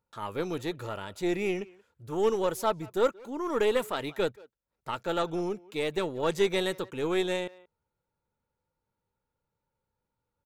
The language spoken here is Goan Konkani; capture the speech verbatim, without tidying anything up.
हांवें म्हजें घराचें रीण दोन वर्सां भितर करून उडयलें फारीकत, ताका लागून केदें वजें गेलें तकलेवयलें.